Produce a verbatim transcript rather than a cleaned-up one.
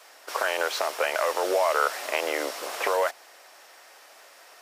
crane or something over water and you throw a